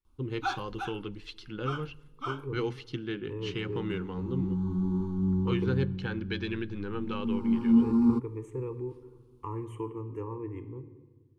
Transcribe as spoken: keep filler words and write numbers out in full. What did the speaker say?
Hep sağda solda bir fikirler var ve o fikirleri şey yapamıyorum, anladın mı? O yüzden hep kendi bedenimi dinlemem daha doğru geliyor bana. Kanka mesela bu aynı sorudan devam edeyim ben.